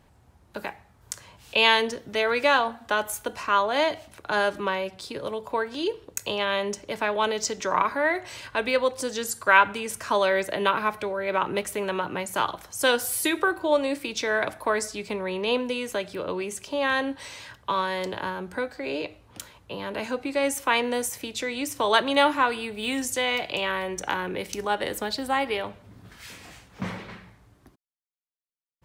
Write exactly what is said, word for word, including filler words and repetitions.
Okay, and there we go. That's the palette of my cute little corgi. And if I wanted to draw her, I'd be able to just grab these colors and not have to worry about mixing them up myself. So super cool new feature. Of course, you can rename these like you always can on um, Procreate. And I hope you guys find this feature useful. Let me know how you've used it and um, if you love it as much as I do.